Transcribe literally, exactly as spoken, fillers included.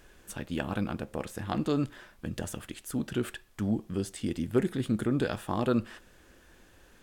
seit Jahren an der Börse handeln. Wenn das auf dich zutrifft, du wirst hier die wirklichen Gründe erfahren,